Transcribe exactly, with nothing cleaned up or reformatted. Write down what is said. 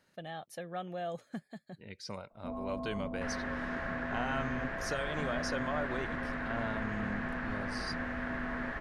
and out. So run well. Excellent. Oh, well, I'll do my best. Um, so anyway, so my week um, was